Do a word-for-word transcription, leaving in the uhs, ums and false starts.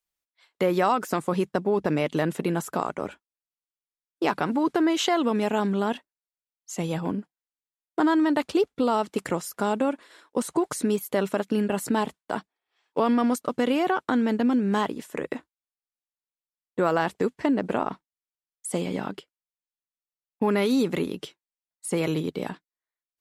Det är jag som får hitta botemedlen för dina skador. Jag kan bota mig själv om jag ramlar, säger hon. Man använder klipplav till krossskador och skogsmistel för att lindra smärta. Och om man måste operera använder man märgfrö. Du har lärt upp henne bra, säger jag. Hon är ivrig, säger Lydia.